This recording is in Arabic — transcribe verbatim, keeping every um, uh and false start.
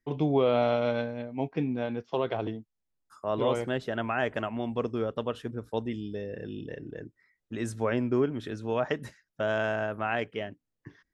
برضو آه، ممكن نتفرج عليه. ايه خلاص رأيك؟ ماشي، انا معاك. انا عموما برضو يعتبر شبه فاضي ال ال ال ال الاسبوعين دول، مش اسبوع واحد فمعاك يعني.